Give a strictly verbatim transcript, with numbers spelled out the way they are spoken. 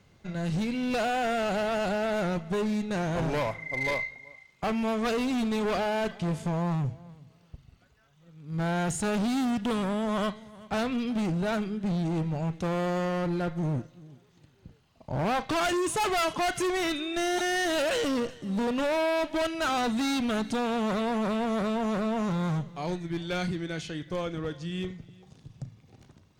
نهلا بين الله الله أمرين واقف ما سهيد أم بذنبي مطالب وقد سبقت مني ذنوب عظيمة. أعوذ بالله من الشيطان الرجيم.